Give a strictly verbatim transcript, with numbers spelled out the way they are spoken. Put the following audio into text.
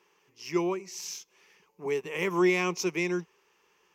rejoice with every ounce of energy.